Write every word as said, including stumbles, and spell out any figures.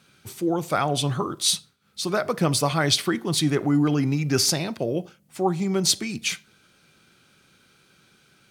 four thousand hertz. So that becomes the highest frequency that we really need to sample for human speech.